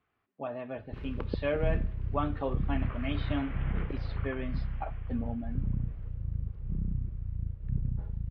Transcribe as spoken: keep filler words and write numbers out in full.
Whatever the thing observed, one can find a connection with this experience at the moment.